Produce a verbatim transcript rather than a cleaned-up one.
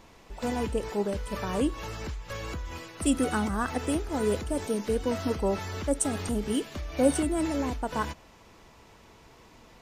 ခွဲလိုက်တဲ့ကိုပဲဖြစ်ပါတယ်။စီတူအောင်ဟာအသင်းခေါ်ရဲ့ကက်တင်ပေးဖို့မှုကိုတက်ချက်ထည့်ပြီးဘယ်ချိန်နဲ့လှလှပပ